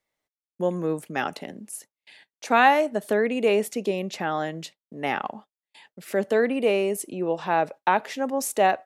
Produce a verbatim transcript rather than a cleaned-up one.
will move mountains. Try the thirty days to gain challenge now. For thirty days, you will have actionable steps